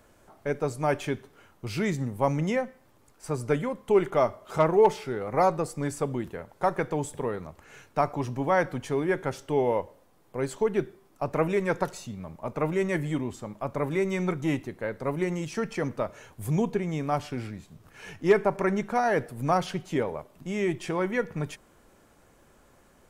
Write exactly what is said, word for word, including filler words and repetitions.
Это значит, жизнь во мне создает только хорошие, радостные события. Как это устроено? Так уж бывает у человека, что происходит отравление токсином, отравление вирусом, отравление энергетикой, отравление еще чем-то внутренней нашей жизни. И это проникает в наше тело. И человек начинает